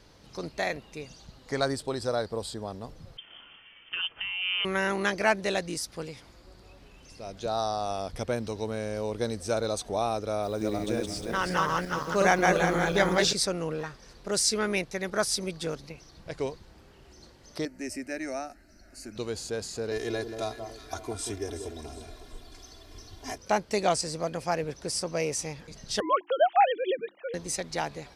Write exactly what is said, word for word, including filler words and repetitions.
Contenti. Che la Dispoli sarà il prossimo anno? Una, una grande la Dispoli. Sta già capendo come organizzare la squadra, la dirigenza? No, no, no, ancora non, non abbiamo deciso nulla. Prossimamente, nei prossimi giorni. Ecco, che desiderio ha se dovesse essere eletta a consigliere comunale? Eh, tante cose si possono fare per questo paese. C'è molto da fare per le persone disagiate.